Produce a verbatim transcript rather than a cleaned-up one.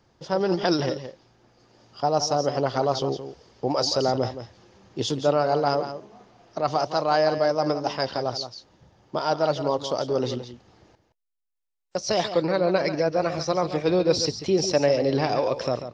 فهم محلها خلاص سامحنا خلاص ومع السلامة يسدنا الله رفعت الراية البيضاء من ضحى خلاص ما أدرج ما أقصد ولا شيء. الصحيح كنا لنا أجدادنا حصلان في حدود الستين سنة يعني لها أو أكثر.